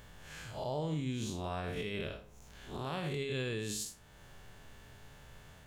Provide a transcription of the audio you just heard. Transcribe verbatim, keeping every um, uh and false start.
I'll use Live A D A. Live A D A is